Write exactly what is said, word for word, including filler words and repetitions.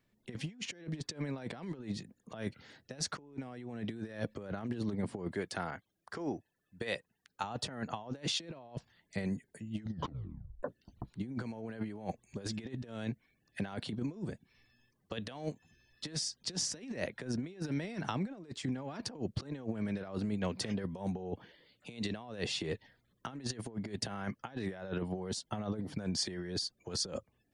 If you straight up just tell me, like, I'm really, like, that's cool and all, you want to do that, but I'm just looking for a good time. Cool. Bet. I'll turn all that shit off, and you, you can come over whenever you want. Let's get it done, and I'll keep it moving. But don't just just say that, because me as a man, I'm going to let you know. I told plenty of women that I was meeting on Tinder, Bumble, Hinge, and all that shit. I'm just here for a good time. I just got a divorce. I'm not looking for nothing serious. What's up?